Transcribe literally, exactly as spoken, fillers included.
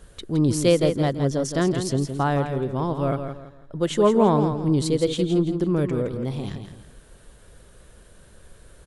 When you say that Mademoiselle Stangerson fired her revolver, but you are wrong when you say that she wounded the murderer in the hand.